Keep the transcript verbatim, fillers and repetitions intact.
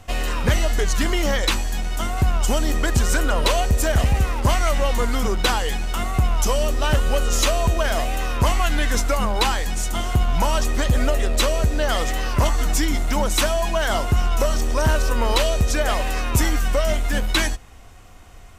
Now your bitch give me head. Twenty bitches in the hotel. On a Roman noodle diet. Told life wasn't so well. All my niggas starting riots. Marsh pitting on your toenails. Uncle T doing so well. First class from a hotel. T-Ferg did fit.